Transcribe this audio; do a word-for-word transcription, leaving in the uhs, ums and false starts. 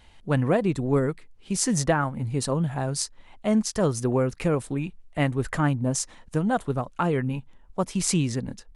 When ready to work, he sits down in his own house and tells the world carefully and with kindness, though not without irony, what he sees in it.